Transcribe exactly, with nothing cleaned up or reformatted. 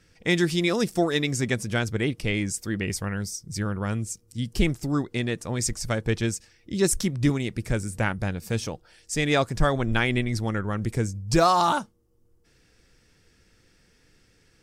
Andrew Heaney, only four innings against the Giants, but eight Ks, three base runners, zero runs. He came through in it, only sixty-five pitches. You just keep doing it because it's that beneficial. Sandy Alcantara went nine innings, one run because duh.